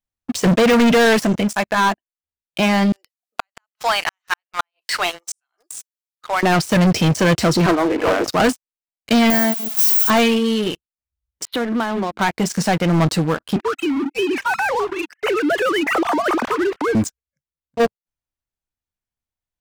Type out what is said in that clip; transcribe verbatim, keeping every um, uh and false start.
some beta reader, some things like that. And by that point, I had my twin sons, who are now seventeen, so that tells you how long ago this was. And I started my own law practice because I didn't want to work. Keep working.